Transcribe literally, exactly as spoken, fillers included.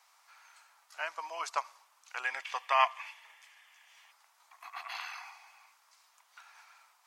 Enpä muista. Eli nyt tota...